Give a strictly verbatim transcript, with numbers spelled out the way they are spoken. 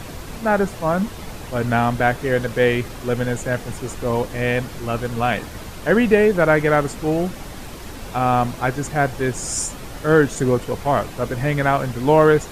not as fun. But now I'm back here in the Bay, living in San Francisco and loving life. Every day that I get out of school, um, I just have this urge to go to a park. So I've been hanging out in Dolores.